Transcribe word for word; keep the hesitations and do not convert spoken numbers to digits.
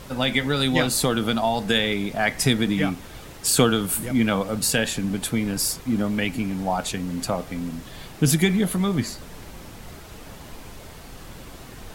Like it really was yeah. sort of an all-day activity, yeah. sort of, yep. you know, obsession between us, you know, making and watching and talking. It was a good year for movies.